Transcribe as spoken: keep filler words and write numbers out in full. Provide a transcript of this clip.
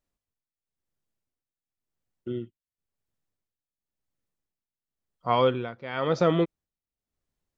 مم. هقول لك يعني مثلا ممكن